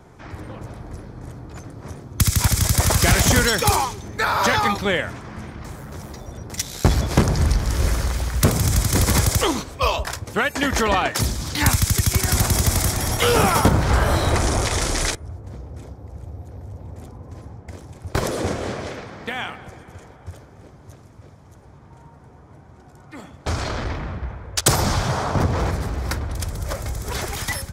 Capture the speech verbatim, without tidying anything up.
Got a shooter. Oh, no! Check and clear. Threat neutralized. Down.